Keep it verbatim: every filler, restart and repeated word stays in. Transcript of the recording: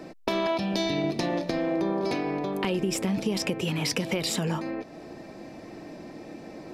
Hay distancias que tienes que hacer solo.